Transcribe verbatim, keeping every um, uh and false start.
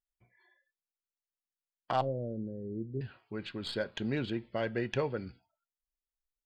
Alameda, which was set to music by Beethoven.